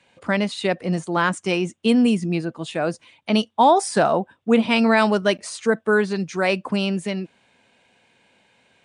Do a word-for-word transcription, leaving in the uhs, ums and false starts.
apprenticeship in his last days in these musical shows. And he also would hang around with like strippers and drag queens and